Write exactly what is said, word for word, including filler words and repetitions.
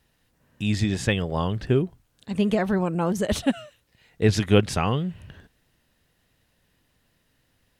easy to sing along to. I think everyone knows it. It's a good song.